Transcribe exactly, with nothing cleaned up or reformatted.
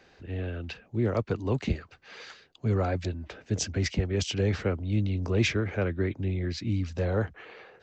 and we are up at Low Camp. We arrived in Vincent Base Camp yesterday from Union Glacier, had a great New Year's Eve there.